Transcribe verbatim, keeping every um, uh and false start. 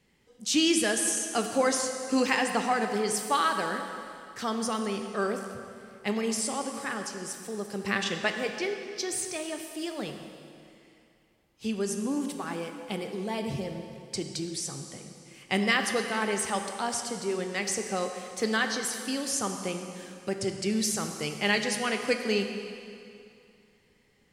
Jesus, of course, who has the heart of his Father, comes on the earth, and when he saw the crowds, he was full of compassion. But it didn't just stay a feeling. He was moved by it, and it led him to do something. And that's what God has helped us to do in Mexico, to not just feel something, but to do something. And I just want to quickly